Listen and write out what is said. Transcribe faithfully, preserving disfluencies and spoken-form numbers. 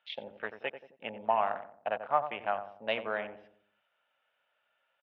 For six in Mar at a coffee house neighboring